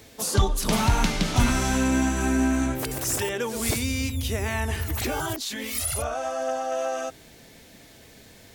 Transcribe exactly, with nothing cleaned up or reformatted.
Sur trois un, c'est le week-end country pop.